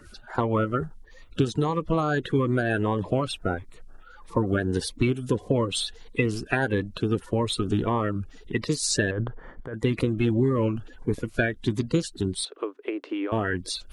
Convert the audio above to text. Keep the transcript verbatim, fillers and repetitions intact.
however, does not apply to a man on horseback, for when the speed of the horse is added to the force of the arm, it is said that they can be whirled with effect to the distance of eighty yards.